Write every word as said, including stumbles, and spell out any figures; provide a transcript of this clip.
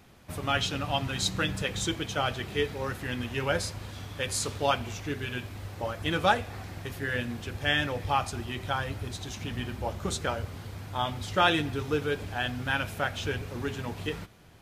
Information on the Sprintec Supercharger kit, or if you're in the U S, it's supplied and distributed by Innovate. If you're in Japan or parts of the U K, it's distributed by Cusco. Um, Australian delivered and manufactured original kit.